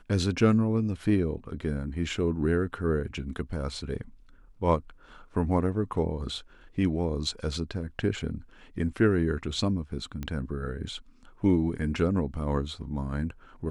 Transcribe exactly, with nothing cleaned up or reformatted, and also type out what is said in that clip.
As a general in the field, again, he showed rare courage and capacity. But, from whatever cause, he was, as a tactician, inferior to some of his contemporaries, who, in general powers of mind, were